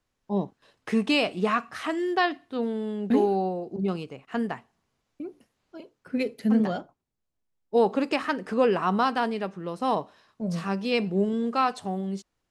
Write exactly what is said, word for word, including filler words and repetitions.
어. 그게 약 한 달 예? 정도 운영이 돼. 한 달. 응? 어이 그게 한 되는 달. 거야? 어 그렇게 한 그걸 라마단이라 불러서 어. 자기의 몸과 정신